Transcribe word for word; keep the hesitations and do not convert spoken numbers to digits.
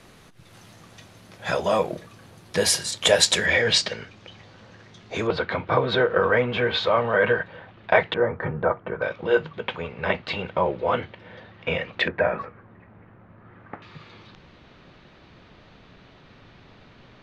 Hello, this is Chester Hairston. He was a composer, arranger, songwriter, actor, and conductor that lived between nineteen oh one and two thousand.